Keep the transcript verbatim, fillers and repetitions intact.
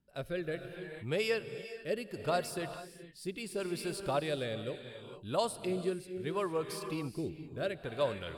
అఫెల్డెడ్ mayor Eric Garcetti city services కార్యాలయంలో Los Angeles river works టీమ్కు డైరెక్టర్గా ఉన్నారు.